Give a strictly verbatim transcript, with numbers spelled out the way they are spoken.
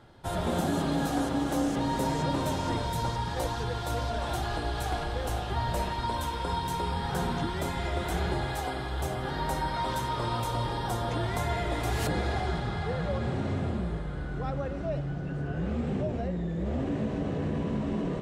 Why, what is it?